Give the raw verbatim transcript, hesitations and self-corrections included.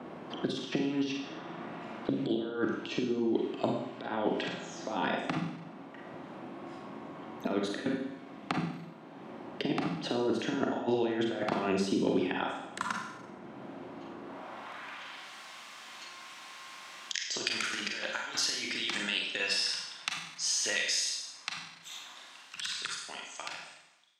Let's change the blur to about five. That looks good. Okay, so let's turn all the layers back on and see what we have. It's looking pretty good. I would say you could even make this six, six point five.